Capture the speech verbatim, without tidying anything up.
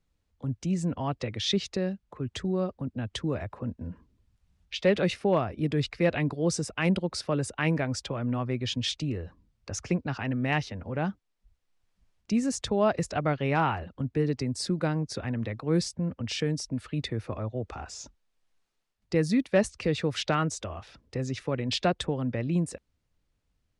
und diesen Ort der Geschichte, Kultur und Natur erkunden. Stellt euch vor, ihr durchquert ein großes, eindrucksvolles Eingangstor im norwegischen Stil. Das klingt nach einem Märchen, oder? Dieses Tor ist aber real und bildet den Zugang zu einem der größten und schönsten Friedhöfe Europas. Der Südwestkirchhof Stahnsdorf, der sich vor den Stadttoren Berlins